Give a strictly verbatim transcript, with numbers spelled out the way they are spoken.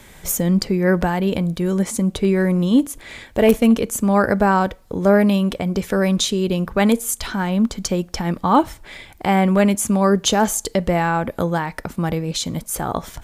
listen to your body and do listen to your needs, but I think it's more about learning and differentiating when it's time to take time off and when it's more just about a lack of motivation itself.